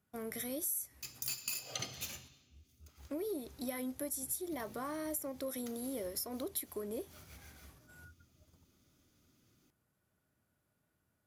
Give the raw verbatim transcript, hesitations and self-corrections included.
En Grèce? Oui, il y a une petite île là-bas, Santorini, sans doute tu connais.